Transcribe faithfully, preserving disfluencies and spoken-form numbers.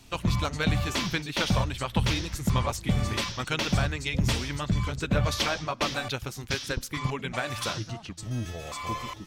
doch nicht langweilig ist, finde ich erstaunlich. Mach doch wenigstens mal was gegen mich. Man könnte meinen, gegen so jemanden könnte der was schreiben, aber nein, Jefferson fällt selbst gegen Hol den Wein nicht ein.